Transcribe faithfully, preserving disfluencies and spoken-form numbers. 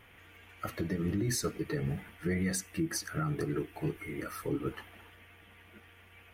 After the release of the demo, various gigs around the local area followed.